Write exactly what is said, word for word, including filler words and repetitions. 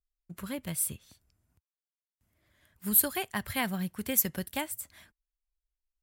vous pourrez passer. Vous saurez, après avoir écouté ce podcast,